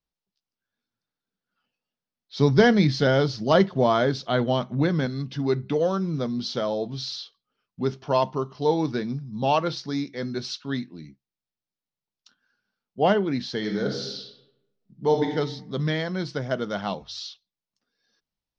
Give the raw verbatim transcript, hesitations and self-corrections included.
So then he says, likewise, I want women to adorn themselves with proper clothing, modestly and discreetly. Why would he say this? Well, because the man is the head of the house.